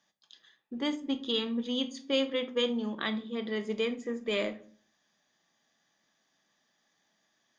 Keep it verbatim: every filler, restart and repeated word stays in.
This became Reed's favorite venue and he had residences there.